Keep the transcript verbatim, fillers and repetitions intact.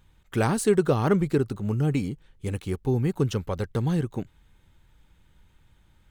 Class எடுக்க ஆரம்பிக்கிறதுக்கு முன்னாடி எனக்கு எப்பவுமே கொஞ்சம் பதட்டமா இருக்கும்.